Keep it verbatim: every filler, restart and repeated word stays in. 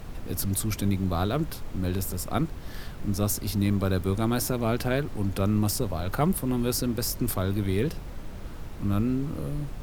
zum zuständigen Wahlamt, meldest das an und sagst, ich nehme bei der Bürgermeisterwahl teil und dann machst du Wahlkampf und dann wirst du im besten Fall gewählt und dann